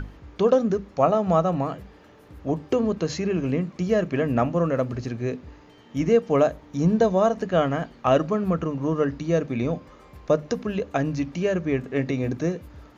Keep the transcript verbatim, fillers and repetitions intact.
தொடர்ந்து பல மாதமாக ஒட்டுமொத்த சீரியல்களையும் டிஆர்பியில் நம்பர் ஒன் இடம் பிடிச்சிருக்கு. இதே போல் இந்த வாரத்துக்கான அர்பன் மற்றும் ரூரல் டிஆர்பிலையும் பத்து புள்ளி அஞ்சு டிஆர்பி ரேட்டிங் எடுத்து